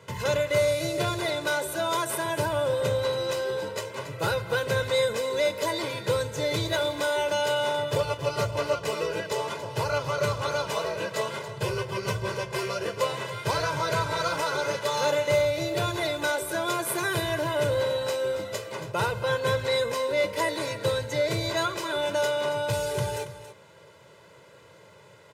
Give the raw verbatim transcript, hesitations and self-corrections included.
खरड़े इंगले मासो आषाढ़ बाबा नामे हुए खाली गंजेर माड़ा बोलो बोलो बोलो बोलो रे बम हर हर हर हर रे बम बोलो बोलो बोलो बोलो रे बम हर हर हर हर रे बम खरड़े इंगले मासो आषाढ़ बाबा नामे हुए खाली गंजेर माड़ा।